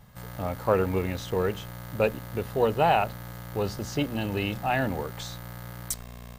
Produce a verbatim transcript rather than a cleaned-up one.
uh, Carter Moving and Storage. But before that was the Seton and Lee Iron Works.